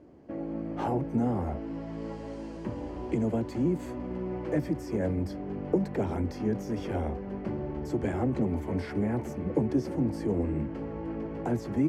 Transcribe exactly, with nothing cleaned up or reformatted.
Hautnah. Innovativ, effizient und garantiert sicher. Zur Behandlung von Schmerzen und Dysfunktionen. Als Weg